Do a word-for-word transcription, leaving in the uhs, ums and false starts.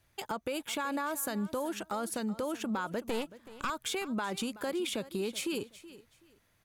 અપેક્ષાના સંતોષ અસંતોષ બાબતે આક્ષેપબાજી કરી શકીએ છીએ.